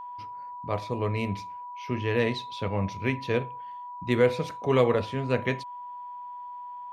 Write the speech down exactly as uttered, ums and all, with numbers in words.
barcelonins suggereix, segons Richter, diverses col·laboracions d'aquests